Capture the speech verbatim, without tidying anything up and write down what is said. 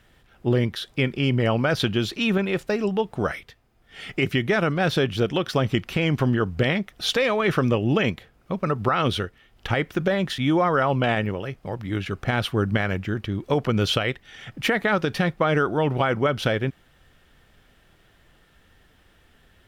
links in email messages, even if they look right. If you get a message that looks like it came from your bank, stay away from the link. Open a browser, type the bank's U R L manually, or use your password manager to open the site. Check out the TechByter Worldwide website and